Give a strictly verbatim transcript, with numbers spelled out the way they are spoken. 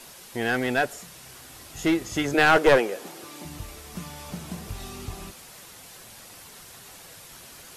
You know, I mean, that's, she, she's now getting it.